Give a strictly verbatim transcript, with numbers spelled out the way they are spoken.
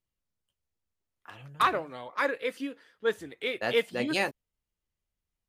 I don't know. I don't know. I don't, if you listen, it, That's, if you again,